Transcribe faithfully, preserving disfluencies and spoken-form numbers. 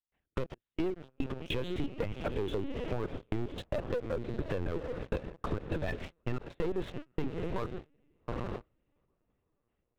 But it's just to have those more views at the moment than the clip event. And I'll say this thing for